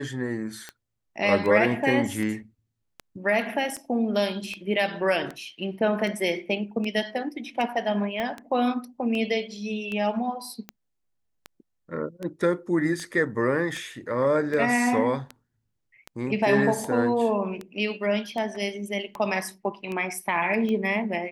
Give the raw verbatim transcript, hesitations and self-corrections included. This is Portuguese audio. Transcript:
imaginei isso. É Agora eu breakfast, entendi. breakfast com lunch vira brunch. Então, quer dizer, tem comida tanto de café da manhã quanto comida de almoço. Ah, então é por isso que é brunch. Olha É, só, e vai um interessante. pouco. E o brunch, às vezes, ele começa um pouquinho mais tarde, né?